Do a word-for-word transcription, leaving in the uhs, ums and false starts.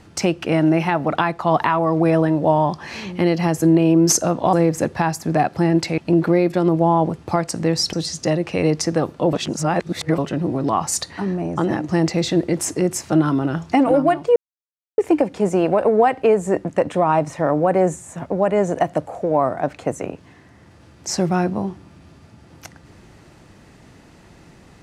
take in. They have what I call our Wailing Wall, mm-hmm. and it has the names of all slaves that passed through that plantation engraved on the wall with parts of their story, which is dedicated to the ocean side children who were lost Amazing. on that plantation. It's it's phenomena. And phenomenal. What do you think of Kizzy? What what is it that drives her? What is what is at the core of Kizzy? Survival.